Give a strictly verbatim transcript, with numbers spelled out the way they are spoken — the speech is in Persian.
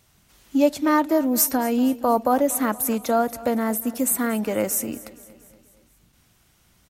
یک مرد روستایی با بار سبزیجات به نزدیک سنگ رسید.